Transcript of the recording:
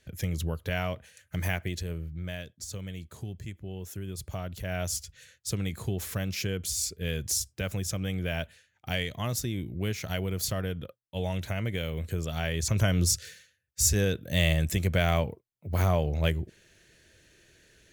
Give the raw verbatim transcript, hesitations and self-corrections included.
things worked out. I'm happy to have met so many cool people through this podcast, so many cool friendships. It's definitely something that I honestly wish I would have started a long time ago, because I sometimes sit and think about, wow, like